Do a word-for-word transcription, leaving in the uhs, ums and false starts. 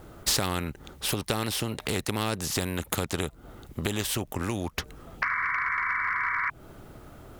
سان سلطان سُنٛد اعتماد زیننہٕ خٲطرٕ بِلِسُک لوٗٹھ